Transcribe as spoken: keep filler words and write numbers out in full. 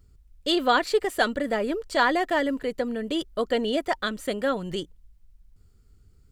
ఈ వార్షిక సంప్రదాయం చాలా కాలం క్రితం నుండి ఒక నియత అంశంగా ఉంది.